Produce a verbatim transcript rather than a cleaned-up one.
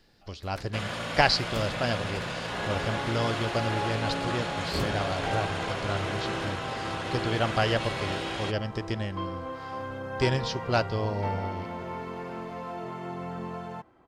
Pues la hacen en casi toda España, porque por ejemplo yo cuando vivía en Asturias pues era raro encontrar músicos que tuvieran paella, porque obviamente tienen tienen su plato